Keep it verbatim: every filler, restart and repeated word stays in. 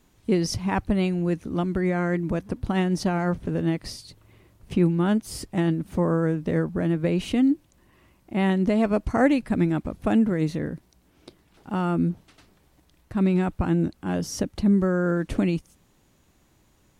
is happening with Lumberyard, what the plans are for the next few months and for their renovation. And they have a party coming up, a fundraiser, um, coming up on uh, September twentieth.